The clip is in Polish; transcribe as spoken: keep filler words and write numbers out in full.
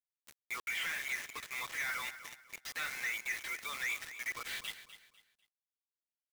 i obniżanie smutną ofiarą ustannej, niestrudzonej wstydliwości.